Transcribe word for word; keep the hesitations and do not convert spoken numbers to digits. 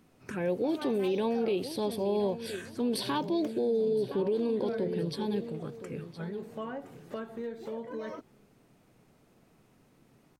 달고 좀 이런 게 있어서 좀 사보고 고르는 것도 괜찮을 것 같아요.